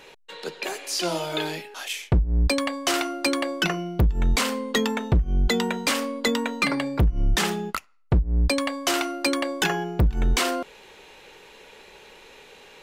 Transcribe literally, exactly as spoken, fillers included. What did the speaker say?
but that's alright. Hush.